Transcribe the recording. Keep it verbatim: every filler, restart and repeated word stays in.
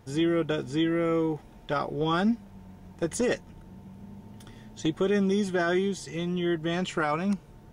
zero dot zero dot one. That's it. So you put in these values in your advanced routing,